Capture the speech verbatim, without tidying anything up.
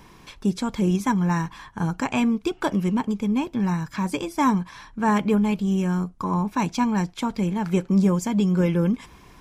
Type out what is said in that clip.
thì cho thấy rằng là uh, các em tiếp cận với mạng Internet là khá dễ dàng, và điều này thì uh, có phải chăng là cho thấy là việc nhiều gia đình người lớn